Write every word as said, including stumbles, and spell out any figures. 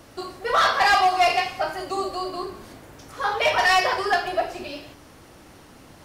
दिमाग खराब हो गया क्या? सबसे दूध दूध दूध। हमने बनाया था दूध अपनी बच्ची के लिए।